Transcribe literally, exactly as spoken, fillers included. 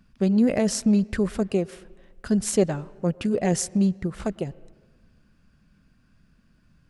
When you ask me to forgive, consider what you ask me to forget.